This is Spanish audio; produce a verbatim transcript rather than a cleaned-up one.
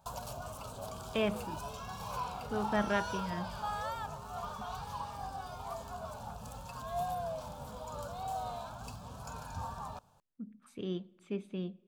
Eso. Súper rápida. Sí, sí, sí.